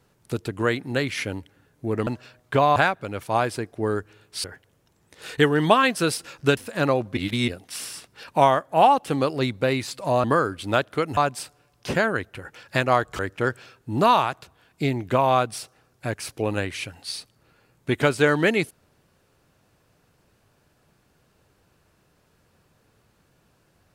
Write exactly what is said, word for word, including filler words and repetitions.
that the great nation would have God happen if Isaac were there. It reminds us that faith and obedience are ultimately based on merge, and that couldn't God's character and our character, not in God's explanations. Because there are many